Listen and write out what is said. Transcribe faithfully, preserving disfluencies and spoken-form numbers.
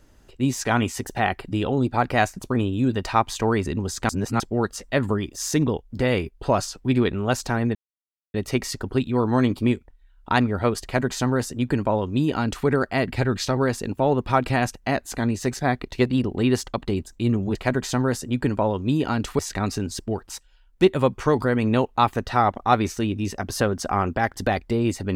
The Scotty Six Pack, the only podcast that's bringing you the top stories in Wisconsin this not sports every single day. Plus, we do it in less time than it takes to complete your morning commute. I'm your host, Kedrick Stumbris, and you can follow me on Twitter at Kedrick Stumbris and follow the podcast at Scotty Six Pack to get the latest updates in with Kedrick Stumbris, and you can follow me on Wisconsin Sports. Bit of a programming note off the top. Obviously, these episodes on back-to-back days have been